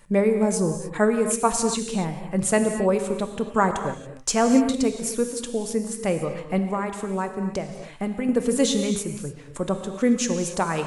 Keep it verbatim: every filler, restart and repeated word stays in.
Mary Wazzle, hurry as fast as you can and send a boy for Doctor Brightwell. Tell him to take the swiftest horse in the stable and ride for life and death, and bring the physician instantly, for Doctor Grimshaw is dying.